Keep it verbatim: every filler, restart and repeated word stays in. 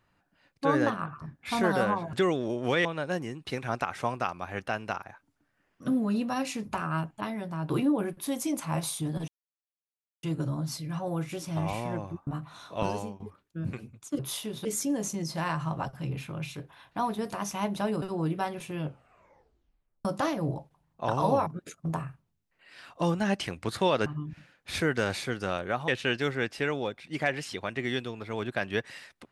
对的，双打，双打是的，很好玩。就是我我也那那您平常打双打吗？还是单打呀？那我一般是打单人打多，因为我是最近才学的这个东西，然后我之前是哦嘛，我最近哦，嗯自己去，所以新的兴趣爱好吧，可以说是。然后我觉得打起来还比较有用，我一般就是有带我，偶尔哦会双打。哦，那还挺不错的。是的，是的。然后也是，就是其实我一开始喜欢这个运动的时候，我就感觉。